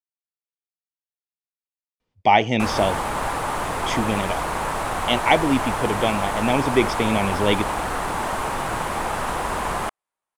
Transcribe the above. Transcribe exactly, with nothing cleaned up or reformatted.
by himself to win it all. And I believe he could have done that, and that was a big stain on his legacy.